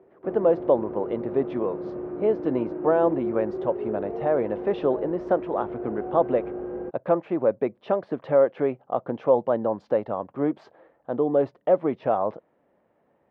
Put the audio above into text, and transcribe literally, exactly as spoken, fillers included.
with the most vulnerable individuals. Here's Denise Brown, the U N's top humanitarian official in the Central African Republic, a country where big chunks of territory are controlled by non-state armed groups and almost every child